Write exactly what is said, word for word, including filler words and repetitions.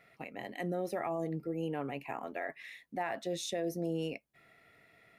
appointment. And those are all in green on my calendar. That just shows me